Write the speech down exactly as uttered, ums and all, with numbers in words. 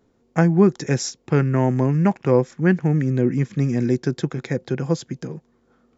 I worked as per normal knocked off went home in the evening and later took a cab to the hospital